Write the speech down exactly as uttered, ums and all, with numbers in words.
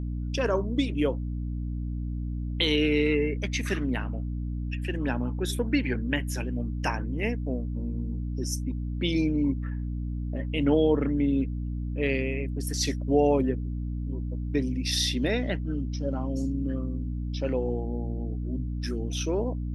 c'era un bivio e, e ci fermiamo. Ci fermiamo in questo bivio in mezzo alle montagne con questi pini eh, enormi, eh, queste sequoie bellissime, e c'era un cielo uggioso